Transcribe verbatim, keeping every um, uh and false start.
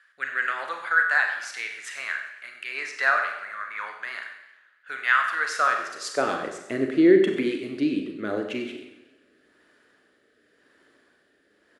When Ronaldo heard that, he stayed his hand and gazed doubtingly on the old man, who now threw aside his disguise and appeared to be indeed Malagigi.